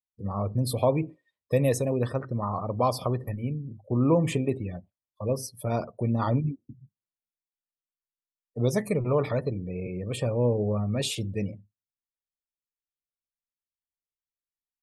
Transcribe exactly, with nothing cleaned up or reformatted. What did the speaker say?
مع اتنين صحابي، تانية ثانوي دخلت مع أربعة صحابي تانيين كلهم شلتي يعني. خلاص فكنا عاملين. بذاكر اللي هو الحاجات اللي يا باشا هو هو ماشي الدنيا.